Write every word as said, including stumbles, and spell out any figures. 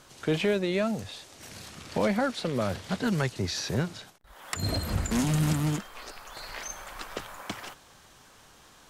Because you're the youngest. Boy, hurt somebody. That doesn't make any sense.